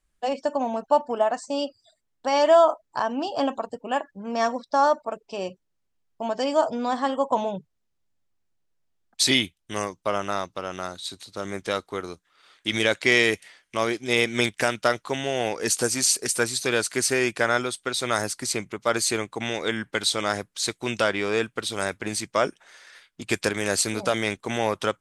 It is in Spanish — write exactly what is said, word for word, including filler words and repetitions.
lo he visto como muy popular así, pero a mí en lo particular me ha gustado porque, como te digo, no es algo común. Sí, no, para nada, para nada, estoy totalmente de acuerdo. Y mira que no, me, me encantan como estas, his- estas historias que se dedican a los personajes que siempre parecieron como el personaje secundario del personaje principal y que termina siendo Sí. también como otra